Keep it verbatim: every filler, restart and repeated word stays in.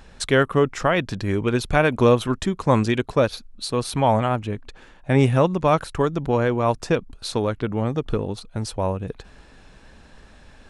Scarecrow tried to do, but his padded gloves were too clumsy to clutch so small an object, and he held the box toward the boy while Tip selected one of the pills and swallowed it.